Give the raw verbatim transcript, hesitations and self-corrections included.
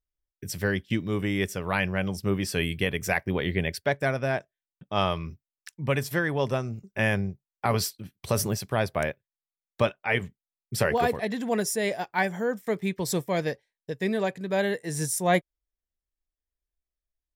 it's a very cute movie. It's a Ryan Reynolds movie, so you get exactly what you're going to expect out of that. Um, but it's very well done, and I was pleasantly surprised by it. But I, I'm sorry. Well, I, I did want to say I've heard from people so far that the thing they're liking about it is it's like